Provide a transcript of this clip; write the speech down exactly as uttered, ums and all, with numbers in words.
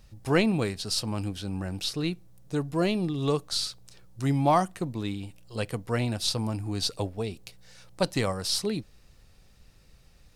brainwaves of someone who's in R E M sleep, their brain looks remarkably like a brain of someone who is awake, but they are asleep.